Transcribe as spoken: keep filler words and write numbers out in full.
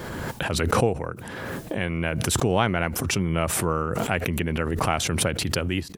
has a cohort. And at the school I'm at, I'm fortunate enough where I can get into every classroom, so I teach at least